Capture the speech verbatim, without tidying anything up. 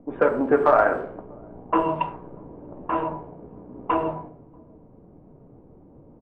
seventy-five.